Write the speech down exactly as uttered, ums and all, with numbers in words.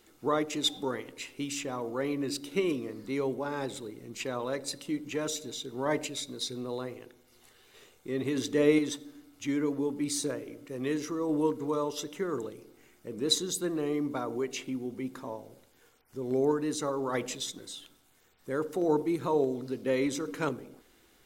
righteous branch. He shall reign as king and deal wisely, and shall execute justice and righteousness in the land. In his days Judah will be saved, and Israel will dwell securely, and this is the name by which he will be called. The Lord is our righteousness. Therefore, behold, the days are coming,